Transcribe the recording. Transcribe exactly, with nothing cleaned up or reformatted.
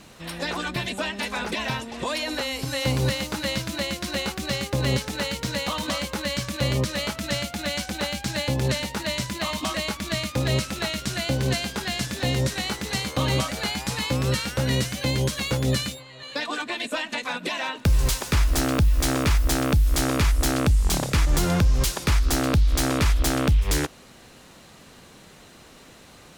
Seguro que mi suerte cambiará. Óyeme, me, me, me, me, me, me, me, me, me, me, me, me, me, me, seguro que mi suerte cambiará.